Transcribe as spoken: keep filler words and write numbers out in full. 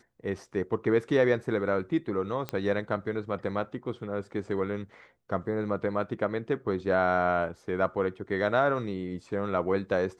Este, porque ves que ya habían celebrado el título, ¿no? O sea, ya eran campeones matemáticos. Una vez que se vuelven campeones matemáticamente, pues ya se da por hecho que ganaron y hicieron la vuelta esta